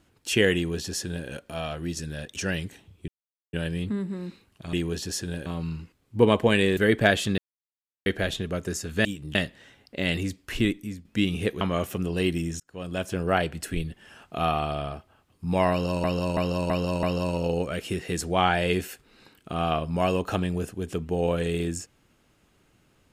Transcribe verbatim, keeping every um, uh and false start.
charity was just a uh, reason to drink. You know what I mean? Mm-hmm. Um, he was just in a, um, but my point is very passionate, very passionate about this event. And he's he's being hit with from the ladies going left and right between uh, Marlo, Marlo, Marlo, Marlo, Marlo, like his, his wife, uh, Marlo coming with, with the boys.